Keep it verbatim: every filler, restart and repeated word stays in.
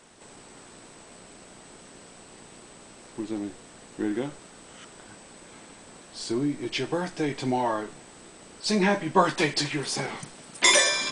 What does that mean? Ready to go? Suey, it's your birthday tomorrow. Sing happy birthday to yourself.